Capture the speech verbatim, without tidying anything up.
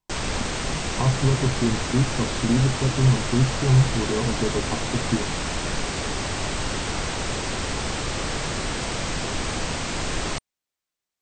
Passwörter für den Stift auf Klebezetteln am Bildschirm oder unter der Tastatur.